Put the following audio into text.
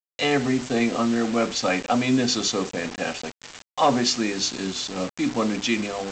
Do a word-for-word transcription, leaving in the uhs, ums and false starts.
everything on their website. I mean, this is so fantastic. Obviously, as, as uh, people in the genealogy